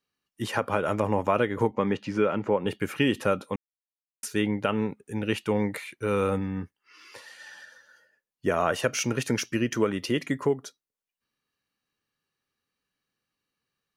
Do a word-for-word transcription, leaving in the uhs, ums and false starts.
ich habe halt einfach noch weitergeguckt, weil mich diese Antwort nicht befriedigt hat und deswegen dann in Richtung, ähm, ja, ich habe schon Richtung Spiritualität geguckt.